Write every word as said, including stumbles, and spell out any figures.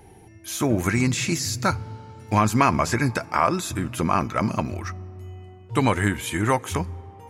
sover i en kista och hans mamma ser inte alls ut som andra mammor. De har husdjur också,